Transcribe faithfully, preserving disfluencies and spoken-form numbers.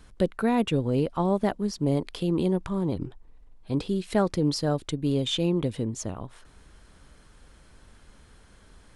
But gradually all that was meant came in upon him, and he felt himself to be ashamed of himself.